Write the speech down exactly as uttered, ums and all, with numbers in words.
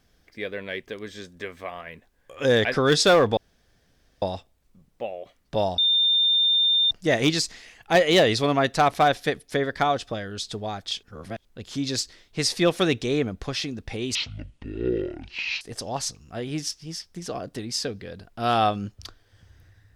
the other night that was just divine. Uh, Caruso I, or Ball? Ball. Ball. Ball. Yeah, he just, I yeah, he's one of my top five fi- favorite college players to watch. Like he just, his feel for the game and pushing the pace, it's awesome. Like, he's he's he's dude, he's so good. Um,